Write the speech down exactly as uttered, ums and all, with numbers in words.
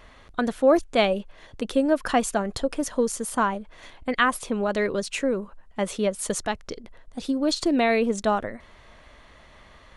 On the fourth day, the king of Khaistan took his host aside and asked him whether it was true, as he had suspected, that he wished to marry his daughter.